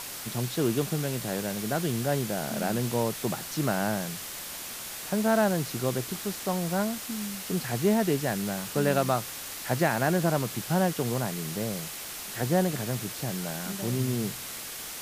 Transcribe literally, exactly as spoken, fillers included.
정치적 의견 표명의 자유라는 게 나도 인간이다라는 음. 것도 맞지만 판사라는 직업의 특수성상 음. 좀 자제해야 되지 않나. 그걸 음. 내가 막 자제 안 하는 사람을 비판할 정도는 아닌데 자제하는 게 가장 좋지 않나. 네. 본인이